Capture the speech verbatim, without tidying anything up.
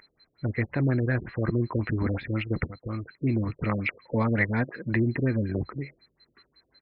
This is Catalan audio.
D'aquesta manera es formen configuracions de protons i neutrons o agregats dintre del nucli.